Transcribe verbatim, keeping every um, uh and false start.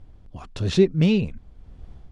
What does it mean?